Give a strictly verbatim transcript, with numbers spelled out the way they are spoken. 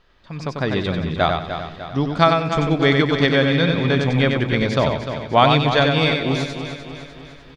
참석할 예정입니다. 루캉 중국 외교부 대변인은 오늘 종례 브리핑에서 왕이 부장이 오스